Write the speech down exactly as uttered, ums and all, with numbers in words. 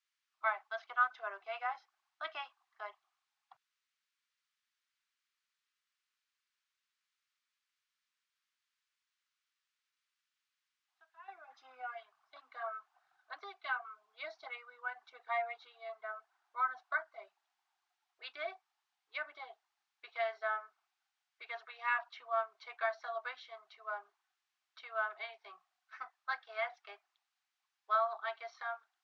Alright, let's get on to it, okay, guys? Okay, good. So, Kairachi, I think, um, I think, um, yesterday we went to Kairachi and, um, Rona's birthday. We did? Yeah, we did. Because, um, because we have to, um, take our celebration to, um, to, um, anything. Okay, that's good. Well, I guess, um,